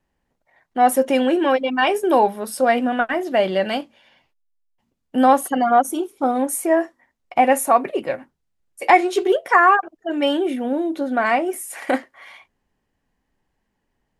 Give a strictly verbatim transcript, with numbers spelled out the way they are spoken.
Nossa, eu tenho um irmão, ele é mais novo, eu sou a irmã mais velha, né? Nossa, na nossa infância era só briga. A gente brincava também juntos, mas